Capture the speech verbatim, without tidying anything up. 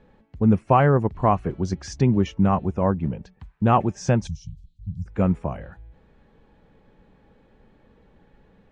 when the fire of a prophet was extinguished not with argument, not with censorship, but with gunfire.